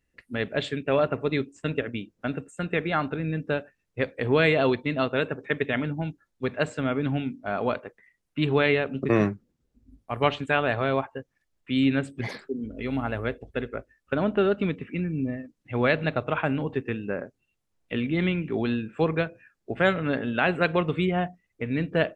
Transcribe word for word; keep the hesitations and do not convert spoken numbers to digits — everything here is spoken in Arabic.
ما يبقاش انت وقتك فاضي وبتستمتع بيه، فانت بتستمتع بيه عن طريق ان انت هوايه او اتنين او ثلاثه بتحب تعملهم وتقسم ما بينهم آه، وقتك. في هوايه ممكن تقسم امم. اربعة وعشرين ساعه على هوايه واحده، في ناس بتقسم يومها على هوايات مختلفه. فانا وانت دلوقتي متفقين ان هواياتنا كانت رايحه لنقطه ال- الجيمنج والفرجه. وفعلا اللي عايز اسالك برضو فيها ان انت